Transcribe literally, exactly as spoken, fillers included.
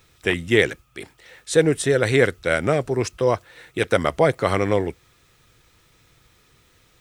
Te Hjälpi. Se nyt siellä hiertää naapurustoa, ja tämä paikkahan on ollut